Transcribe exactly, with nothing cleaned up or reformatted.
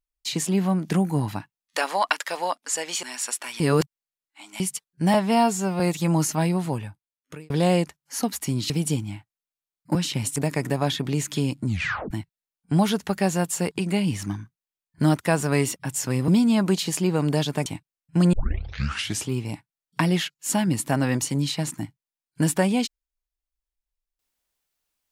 счастливым другого, того, от кого зависимое состояние есть, навязывает ему свою волю, проявляет собственничье ведение. О счастье, да, когда ваши близкие нежны, может показаться эгоизмом. Но отказываясь от своего умения быть счастливым даже тогда, мы не их счастливее, а лишь сами становимся несчастны. Настоящий